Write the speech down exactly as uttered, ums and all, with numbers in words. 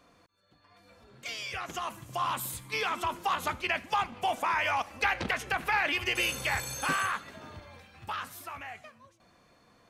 Ki az a fasz? Ki az a fasz, akinek van pofája ketteste felhívni minket? Há? Bassza meg!